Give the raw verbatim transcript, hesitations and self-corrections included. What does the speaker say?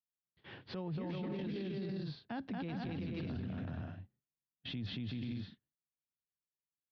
So here so she is, is at the gates. Uh, she's she's she's